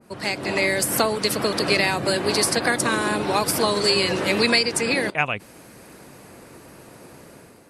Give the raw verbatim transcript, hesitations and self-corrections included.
Packed in there, so difficult to get out, but we just took our time, walked slowly, and, and we made it to here. Alec.